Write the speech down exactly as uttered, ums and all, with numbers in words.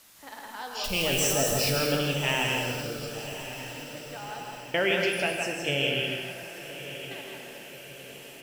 chance that Germany had in the first half. Very defensive game.